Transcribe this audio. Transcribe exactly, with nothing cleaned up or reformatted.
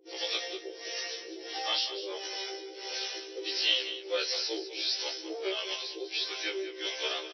Отопление. Наше детей не является сообщество. Оно сообщество делает ребенка рано.